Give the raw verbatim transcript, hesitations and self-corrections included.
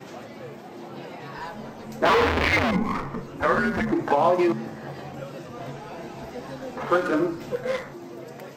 Volume prism